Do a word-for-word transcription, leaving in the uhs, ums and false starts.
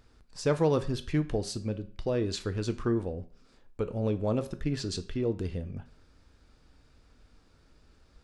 Several of his pupils submitted plays for his approval, but only one of the pieces appealed to him.